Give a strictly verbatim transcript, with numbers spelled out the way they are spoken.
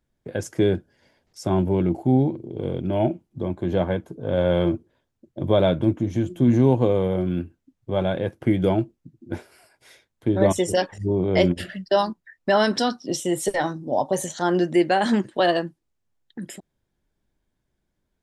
Est-ce que ça en vaut le coup? Euh, non, donc j'arrête. Euh, voilà, donc juste toujours euh, voilà, être prudent. Ouais, Prudent. c'est ça. Euh, Être prudent. Mais en même temps, c'est, c'est un- bon, après, ce sera un autre débat. On pourra